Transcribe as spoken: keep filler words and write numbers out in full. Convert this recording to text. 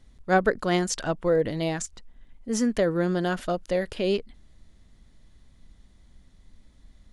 Robert glanced upward and asked, "Isn't there room enough up there, Kate?"